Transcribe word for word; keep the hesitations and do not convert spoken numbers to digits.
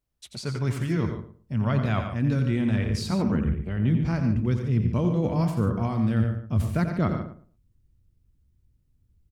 specifically for you. And right now, EndoDNA is celebrating their new patent with a BOGO offer on their AffectGut.